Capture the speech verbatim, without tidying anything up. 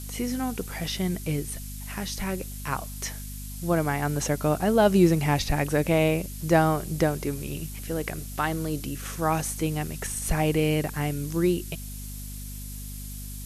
Seasonal depression is hashtag out. What am I on the circle? I love using hashtags, okay? Don't, don't do me. I feel like I'm finally defrosting. I'm excited. I'm re-